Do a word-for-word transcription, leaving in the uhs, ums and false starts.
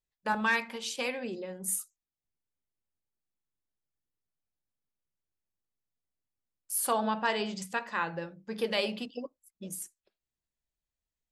da marca Sherwin-Williams. Só uma parede destacada. Porque daí o que que eu fiz?